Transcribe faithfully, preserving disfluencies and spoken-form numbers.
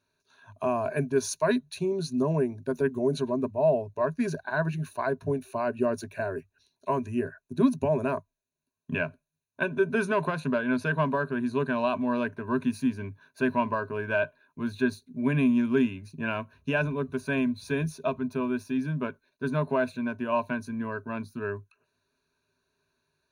Uh, and despite teams knowing that they're going to run the ball, Barkley is averaging five point five yards a carry on the year. The dude's balling out. Yeah. And th- there's no question about it. You know, Saquon Barkley, he's looking a lot more like the rookie season Saquon Barkley that was just winning you leagues. You know, he hasn't looked the same since up until this season, but there's no question that the offense in New York runs through.